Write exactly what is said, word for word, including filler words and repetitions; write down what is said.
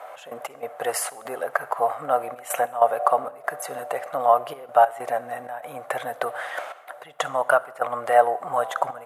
Ti mi presudile kako mnogi misle nove komunikacione tehnologije bazirane na internetu. Pričamo o kapitalnom delu moć komunikacije.